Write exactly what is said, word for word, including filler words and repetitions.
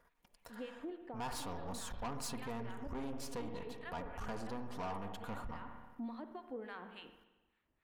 Masol was once again reinstated by President Leonid Kuchma. महत्त्वपूर्ण आहे.